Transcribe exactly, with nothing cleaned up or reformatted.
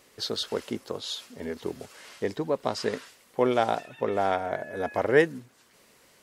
esos huequitos en el tubo. El tubo pasa por la, por la, la pared